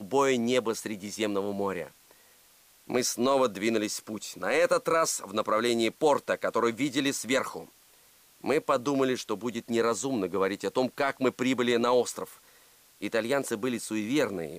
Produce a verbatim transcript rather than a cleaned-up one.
голубое небо Средиземного моря. Мы снова двинулись в путь, на этот раз в направлении порта, который видели сверху. Мы подумали, что будет неразумно говорить о том, как мы прибыли на остров. Итальянцы были суеверны,